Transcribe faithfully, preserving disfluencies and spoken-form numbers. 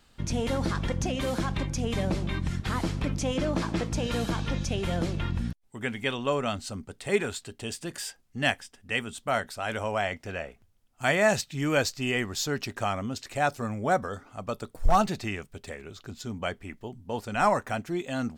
Potato, hot potato, hot potato, hot potato, hot potato, hot potato. We're going to get a load on some potato statistics. Next, David Sparks, Idaho Ag Today. I asked U S D A research economist Catherine Weber about the quantity of potatoes consumed by people, both in our country and